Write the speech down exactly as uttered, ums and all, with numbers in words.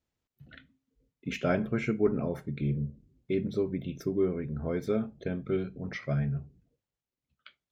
Die Steinbrüche wurden aufgegeben, ebenso wie die zugehörigen Häuser, Tempel und Schreine.